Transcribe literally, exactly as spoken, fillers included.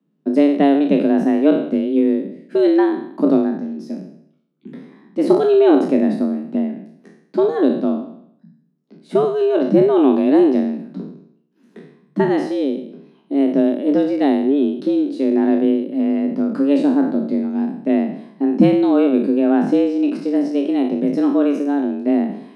全体を見てくださいよっていう風なことになってるんですよ。でそこに目をつけた人がいて、となると将軍より天皇の方が偉いんじゃないかと。ただし、えー、と江戸時代に近中並び、えー、と公家諸法度っていうのがあって、天皇及び公家は政治に口出しできないって別の法律があるんで、